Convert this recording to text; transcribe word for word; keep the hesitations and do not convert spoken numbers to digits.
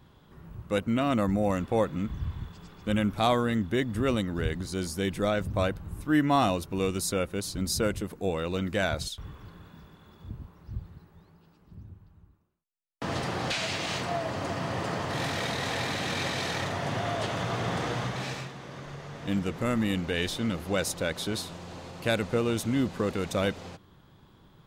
But none are more important than empowering big drilling rigs as they drive pipe three miles below the surface in search of oil and gas. In the Permian Basin of West Texas, Caterpillar's new prototype